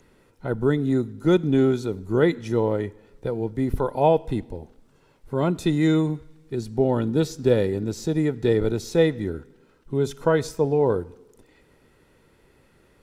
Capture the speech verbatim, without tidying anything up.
I bring you good news of great joy that will be for all people. For unto you is born this day in the city of David a Savior, who is Christ the Lord.